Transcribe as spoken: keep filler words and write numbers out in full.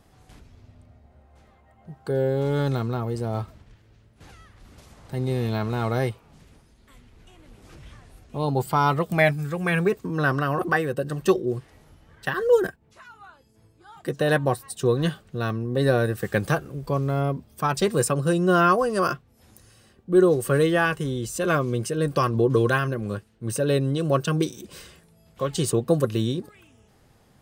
Ok, làm nào bây giờ? Thanh niên này làm nào đây? Oh, một pha Rockman, Rockman không biết làm nào nó bay vào tận trong trụ. Chán luôn ạ. Cái teleport xuống nhá. Làm bây giờ thì phải cẩn thận. Con uh, pha chết vừa xong hơi ngáo anh em ạ. Build đồ của Freya thì sẽ là mình sẽ lên toàn bộ đồ đam này mọi người. Mình sẽ lên những món trang bị có chỉ số công vật lý